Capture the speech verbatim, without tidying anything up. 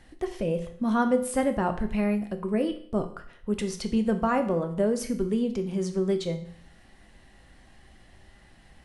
With the faith, Muhammad set about preparing a great book, which was to be the Bible of those who believed in his religion.